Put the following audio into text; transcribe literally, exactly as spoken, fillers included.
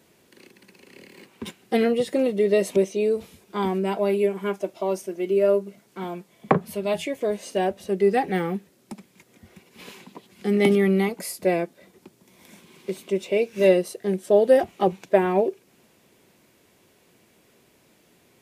And I'm just going to do this with you. Um, that way you don't have to pause the video. Um, so that's your first step. So do that now. And then your next step is to take this and fold it about